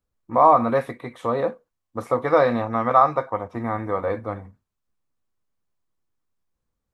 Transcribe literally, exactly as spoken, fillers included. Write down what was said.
ما اه انا ليا في الكيك شويه. بس لو كده يعني هنعملها عندك ولا هتيجي عندي ولا ايه الدنيا؟